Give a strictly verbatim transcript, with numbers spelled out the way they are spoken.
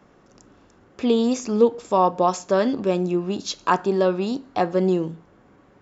please look for Boston when you reach Artillery Avenue